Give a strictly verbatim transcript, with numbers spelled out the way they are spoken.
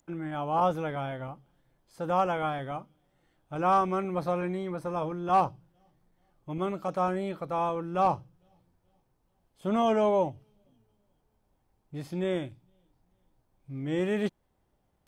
में आवाज़ लगाएगा, सदा लगाएगा, अला मन वसलनी वसलहुल्लाह व मन क़तानी क़ताहुल्लाह। सुनो लोगों, जिसने मेरे